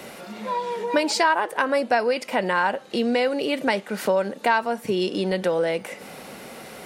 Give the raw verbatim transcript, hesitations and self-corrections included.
Mae'n siarad am ei bywyd cynnar i mewn i'r meicroffon gafodd hi un Nadolig.